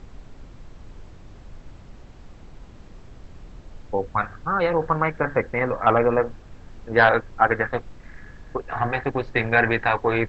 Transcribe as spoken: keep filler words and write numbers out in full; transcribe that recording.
open, हाँ यार open mic कर सकते हैं, अलग अलग, या अगर जैसे कुछ- हमें से कुछ सिंगर भी था, कोई